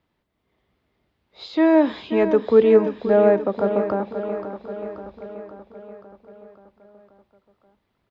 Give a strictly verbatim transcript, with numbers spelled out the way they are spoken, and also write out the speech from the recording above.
Все, я докурил. Давай, пока-пока.